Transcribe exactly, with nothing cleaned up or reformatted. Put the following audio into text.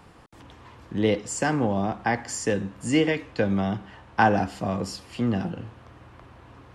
Les Samoa accèdent directement à la phase finale.